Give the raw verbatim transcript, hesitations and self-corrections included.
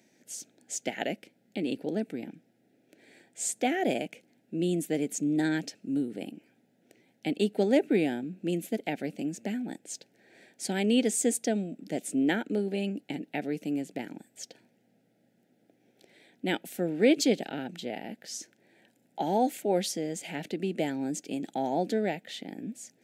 static and equilibrium. Static means that it's not moving. And equilibrium means that everything's balanced. So I need a system that's not moving and everything is balanced. Now, for rigid objects, all forces have to be balanced in all directions,